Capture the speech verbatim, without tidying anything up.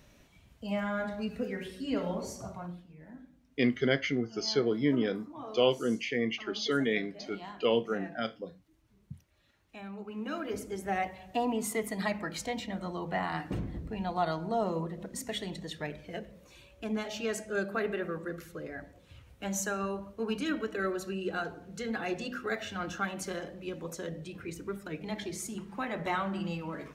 And we put your heels up on here. In connection with the civil union, Dahlgren changed her surname to Dahlgren Edling. And what we notice is that Amy sits in hyperextension of the low back, putting a lot of load, especially into this right hip, and that she has uh, quite a bit of a rib flare. And so what we did with her was we uh, did an I D correction on trying to be able to decrease the rib flare. You can actually see quite a bounding aortic